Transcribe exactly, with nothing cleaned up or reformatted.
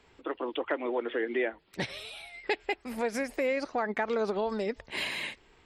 Otros productos que hay muy buenos hoy en día. Pues este es Juan Carlos Gómez,